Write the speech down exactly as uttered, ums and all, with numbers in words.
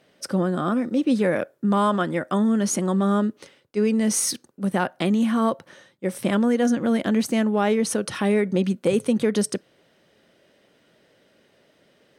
what's going on. Or maybe you're a mom on your own, a single mom, doing this without any help. Your family doesn't really understand why you're so tired. Maybe they think you're just